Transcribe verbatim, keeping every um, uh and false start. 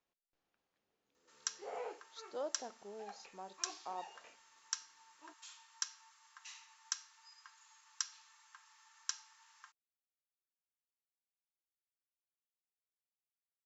что такое смарт ап